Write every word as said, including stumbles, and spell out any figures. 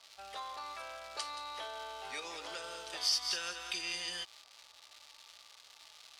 Your love is stuck in